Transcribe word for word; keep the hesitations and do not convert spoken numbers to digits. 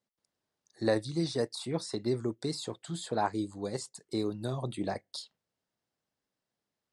La villégiature s'est développée surtout sur la rive ouest et au nord du lac.